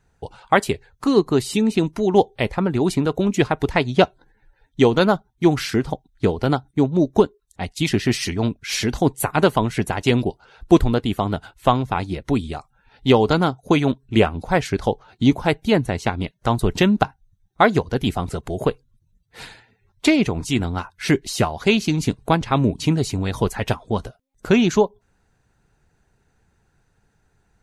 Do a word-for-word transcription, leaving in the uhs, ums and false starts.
而且各个猩猩部落，哎，他们流行的工具还不太一样，有的呢用石头，有的呢用木棍，哎，即使是使用石头砸的方式砸坚果，不同的地方呢方法也不一样。有的呢会用两块石头一块垫在下面当做砧板，而有的地方则不会。这种技能啊是小黑猩猩观察母亲的行为后才掌握的，可以说